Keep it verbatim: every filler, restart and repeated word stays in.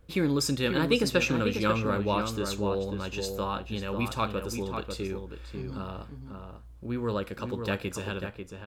hear and listen to him. And I think especially when I was younger, I watched this role and I just thought, you know, we've talked about this a little bit too. Uh, we were like a couple decades ahead of